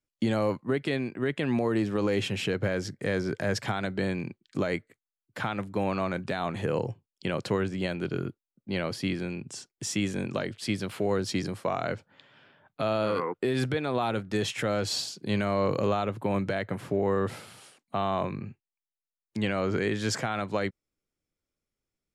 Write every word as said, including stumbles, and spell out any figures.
you know, Rick and Rick and Morty's relationship has has has kind of been like kind of going on a downhill, you know, towards the end of the, you know, seasons, season like season four and season five. Uh, oh. There's been a lot of distrust, you know, a lot of going back and forth. Um, you know, it's just kind of like